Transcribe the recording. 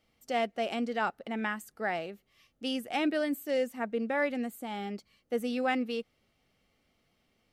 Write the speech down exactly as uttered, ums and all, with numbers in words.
Instead, they ended up in a mass grave. These ambulances have been buried in the sand. There's a U N vehicle